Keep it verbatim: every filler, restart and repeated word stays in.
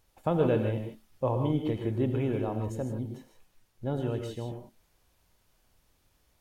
Fin de l'année, hormis quelques débris de l'armée samnite, l'insurrection